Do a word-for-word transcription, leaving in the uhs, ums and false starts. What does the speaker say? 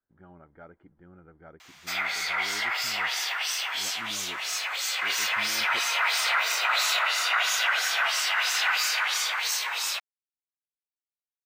going, I've got to keep doing it, I've got to keep doing it. But by way of just kind of let me know that it's more important.